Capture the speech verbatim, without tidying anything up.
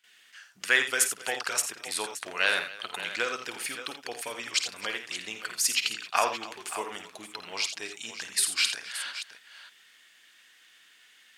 две хиляди и двеста подкаст епизод пореден. Ако ни гледате в YouTube, под това видео ще намерите и линк към всички аудиоплатформи, на които можете и да ни слушате.